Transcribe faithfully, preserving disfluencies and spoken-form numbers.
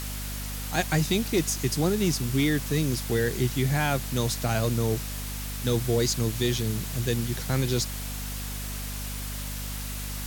I, I think it's it's one of these weird things where if you have no style, no no voice, no vision, and then you kind of just